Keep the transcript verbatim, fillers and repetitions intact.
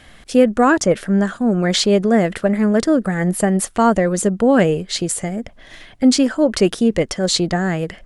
He had brought it from the home where she had lived when her little grandson's father was a boy, she said, and she hoped to keep it till she died.